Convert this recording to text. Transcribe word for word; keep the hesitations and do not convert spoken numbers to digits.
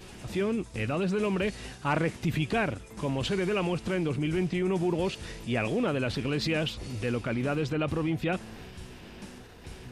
Edades del Hombre a rectificar como sede de la muestra en dos mil veintiuno Burgos y alguna de las iglesias de localidades de la provincia